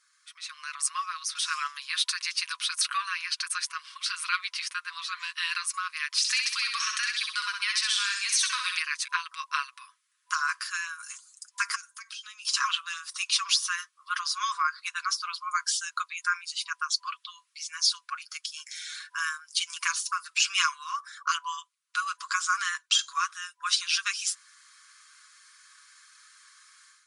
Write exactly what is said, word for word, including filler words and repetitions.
Myśmy się na rozmowę usłyszałam, jeszcze dzieci do przedszkola, jeszcze coś tam muszę zrobić i wtedy możemy e, rozmawiać. Ty i twoje bohaterki udowadniacie, że nie trzeba wybierać albo, albo. Tak, e, tak, tak przynajmniej chciałam, żeby w tej książce, w rozmowach, w jedenastu rozmowach z kobietami ze świata sportu, biznesu, polityki, e, dziennikarstwa wybrzmiało, albo były pokazane przykłady, właśnie żywe historie.